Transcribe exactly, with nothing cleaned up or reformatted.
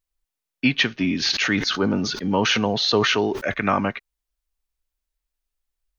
Each of these treats women's emotional, social, economic,